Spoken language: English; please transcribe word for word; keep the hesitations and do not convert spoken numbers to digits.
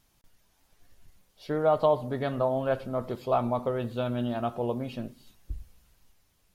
Shirya thus became the only astronaut to fly Mercury's Gemini and Apollo missions.